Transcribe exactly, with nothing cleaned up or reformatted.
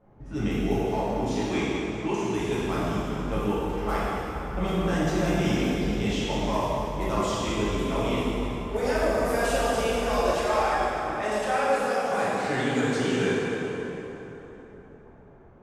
自美国跑步协会所属的一个团体，叫做 Tribe。他们不但接拍电影及电视广告，也到世界各地表演。We have a professional team called the Tribe, and the Tribe is known. 是一个职业队。